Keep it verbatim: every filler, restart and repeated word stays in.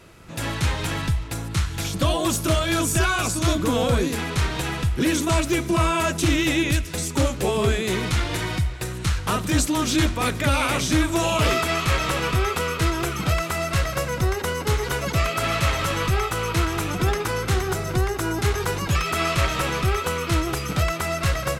Что устроился слугой, лишь дважды платит скупой, а ты служи, пока живой.